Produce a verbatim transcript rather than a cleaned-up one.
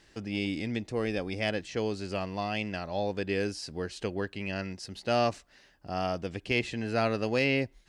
The inventory that we had at shows is online. Not all of it is. We're still working on some stuff. Uh, the vacation is out of the way.